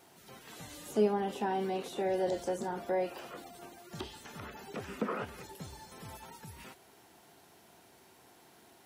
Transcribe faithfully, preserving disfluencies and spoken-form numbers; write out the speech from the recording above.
So you want to try and make sure that it does not break.